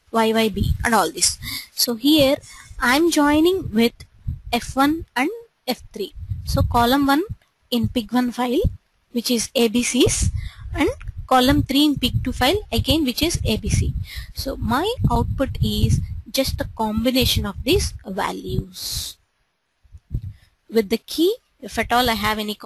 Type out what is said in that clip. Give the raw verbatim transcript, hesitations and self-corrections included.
Y Y B and all this. So here I am joining with F one and F three. So column one in pig one file, which is A B Cs, and column three in pig two file again, which is A B C. So my output is just a combination of these values with the key. If at all I have any